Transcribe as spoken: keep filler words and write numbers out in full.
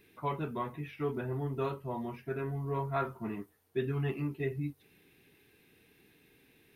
کارت بانکیش رو بهمون داد تا مشکلمون رو حل کنیم بدون اینکه هیچ